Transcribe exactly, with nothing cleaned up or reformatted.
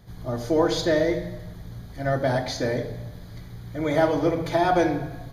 our forestay and our backstay. And we have a little cabin